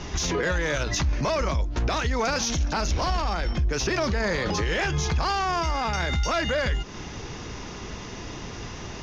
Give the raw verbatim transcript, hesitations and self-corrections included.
experience. Moto dot U S has live casino games. It's time! Play big!